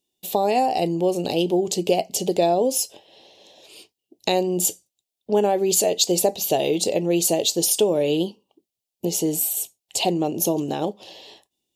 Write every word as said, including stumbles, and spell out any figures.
fire and wasn't able to get to the girls. And when I researched this episode and researched the story, this is ten months on now,